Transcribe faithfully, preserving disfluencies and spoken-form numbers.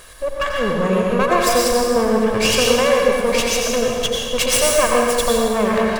Anyway, Mother says that the she married before she was eight, and she says that means twenty-one.